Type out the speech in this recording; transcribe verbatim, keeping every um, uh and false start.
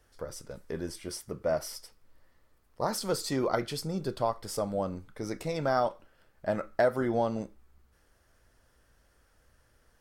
precedent. It is just the best. Last of Us two, I just need to talk to someone, because it came out and everyone